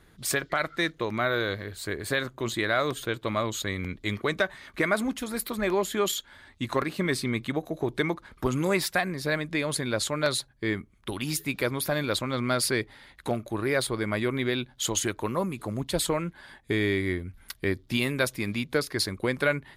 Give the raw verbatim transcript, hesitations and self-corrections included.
ser parte, tomar, ser considerados, ser tomados en, en cuenta, que además muchos de estos negocios, y corrígeme si me equivoco, Cuauhtémoc, pues no están necesariamente, digamos, en las zonas eh, turísticas, no están en las zonas más eh, concurridas o de mayor nivel socioeconómico. Muchas son eh, eh, tiendas, tienditas que se encuentran